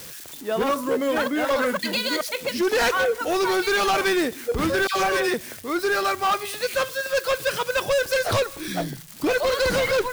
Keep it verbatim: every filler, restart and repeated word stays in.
Yalan Romeo oluyor abi. Juliet oğlum öldürüyorlar beni. Öldürüyorlar beni. Öldürüyorlar mavi Juliet. Tam sözüme konuş. Kapına koyayım seni kol. Kol kol kol kol.